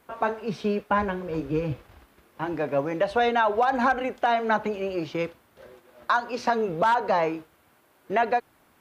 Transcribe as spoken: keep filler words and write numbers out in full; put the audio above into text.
pag-isipan ng maigi ang gagawin. That's why na one hundred time nating iniisip ang isang bagay na gagawin